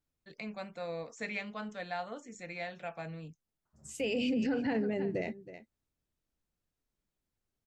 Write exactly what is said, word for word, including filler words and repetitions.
En cuanto, sería en cuanto a helados y sería el Rapa Nui. Sí, totalmente.